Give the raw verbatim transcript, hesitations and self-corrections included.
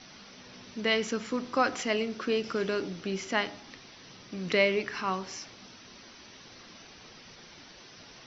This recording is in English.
there is a food court selling Kuih Kodok beside Derrick's house.